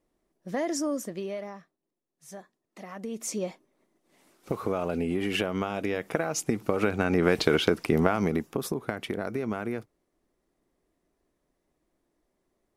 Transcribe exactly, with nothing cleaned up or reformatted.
versus viera z tradície. Pochválený Ježiša Mária, krásny požehnaný večer všetkým vám, milí poslucháči Rádia Mária.